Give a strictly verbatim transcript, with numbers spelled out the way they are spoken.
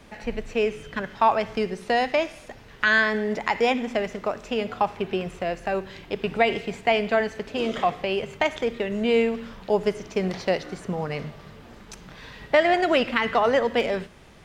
Activities kind of partway through the service, and at the end of the service we've got tea and coffee being served, so it'd be great if you stay and join us for tea and coffee, especially if you're new or visiting the church this morning. Earlier in the week I got a little bit of